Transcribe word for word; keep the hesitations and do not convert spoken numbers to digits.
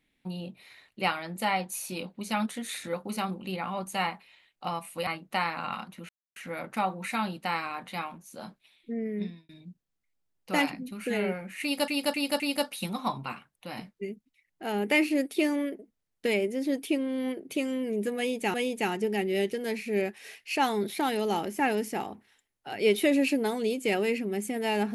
你两人在一起互相支持、互相努力，然后再呃抚养一代啊，就是照顾上一代啊，这样子。嗯，嗯，但是对，就对是是一个是一个是一个是一个平衡吧。对，对，呃，但是听，对，就是听听你这么一讲，这么一讲，就感觉真的是上上有老下有小，呃，也确实是能理解为什么现在的很。